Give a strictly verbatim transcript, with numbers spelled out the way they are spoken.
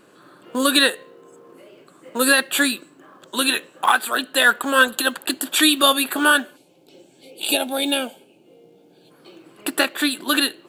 Look at it. Look at that tree. Look at it. Oh, it's right there. Come on, get up, get the tree, Bubby. Come on. You get up right now. Get that tree. Look at it.